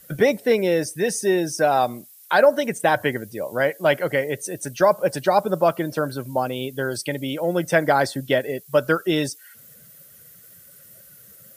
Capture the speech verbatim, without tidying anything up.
The big thing is this is um, I don't think it's that big of a deal, right? Like, okay, it's it's a drop it's a drop in the bucket in terms of money. There's going to be only ten guys who get it, but there is